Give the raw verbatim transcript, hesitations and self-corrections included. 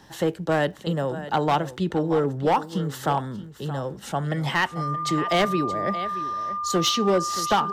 but you know, a lot of people were walking from, you know, from Manhattan to everywhere. So she was stuck.